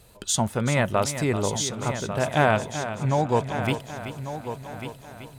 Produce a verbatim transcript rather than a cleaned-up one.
som förmedlas till oss att det är något viktigt.